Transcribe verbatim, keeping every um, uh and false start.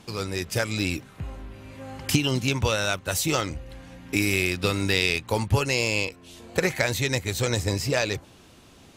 donde Charlie tiene un tiempo de adaptación, eh, donde compone tres canciones que son esenciales